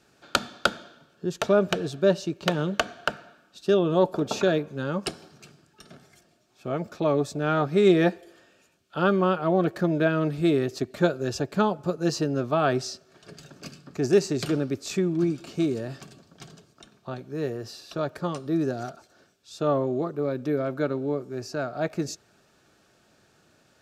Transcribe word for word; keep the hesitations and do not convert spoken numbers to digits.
Just clamp it as best you can. Still an awkward shape now. So I'm close. Now here, I might, I want to come down here to cut this. I can't put this in the vise because this is going to be too weak here, like this. So I can't do that. So what do I do? I've got to work this out. I can.